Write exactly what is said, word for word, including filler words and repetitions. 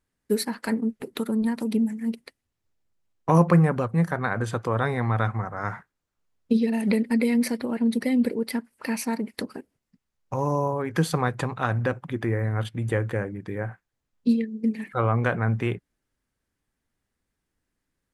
Susahkan untuk turunnya atau gimana gitu. Oh, penyebabnya karena ada satu orang yang marah-marah. Iya, dan ada yang satu orang juga yang berucap kasar gitu kan. Oh, itu semacam adab gitu ya yang harus dijaga gitu ya. Iya, benar. Kalau nggak nanti